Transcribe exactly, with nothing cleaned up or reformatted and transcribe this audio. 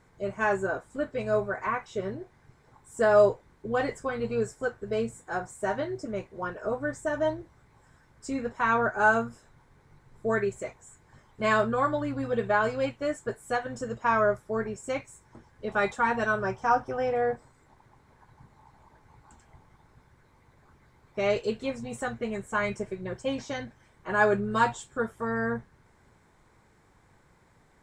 it has a flipping over action. So what it's going to do is flip the base of seven to make one over seven to the power of forty-six. Now, normally we would evaluate this, but seven to the power of forty-six, if I try that on my calculator, okay, it gives me something in scientific notation, and I would much prefer